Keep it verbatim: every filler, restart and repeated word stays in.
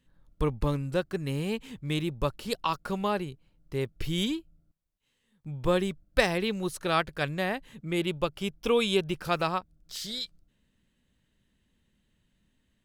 प्रबंधक ने मेरी बक्खी अक्ख मारी ते फ्ही बड़ी भैड़ी मुस्कराह्ट कन्नै मेरी बक्खी ध्रोइयै दिक्खा दा हा। छी।